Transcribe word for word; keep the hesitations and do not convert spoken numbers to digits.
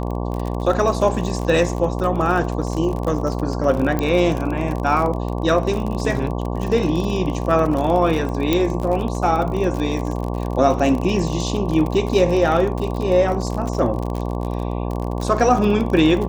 Só que ela sofre de estresse pós-traumático, assim, por causa das coisas que ela viu na guerra, né, tal. E ela tem um certo tipo de delírio, de paranoia, às vezes, então ela não sabe, às vezes, quando ela tá em crise, distinguir o que que é real e o que que é alucinação. Só que ela arruma um emprego